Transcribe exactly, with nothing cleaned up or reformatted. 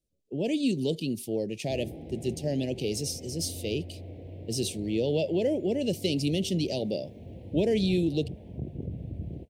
what are you looking for to try to, to determine, okay, is this is this fake? Is this real? What what are what are the things? You mentioned the elbow. What are you looking